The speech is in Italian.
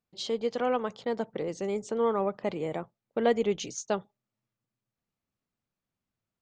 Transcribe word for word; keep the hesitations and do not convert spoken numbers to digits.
C'è dietro la macchina da presa, iniziando una nuova carriera, quella di regista.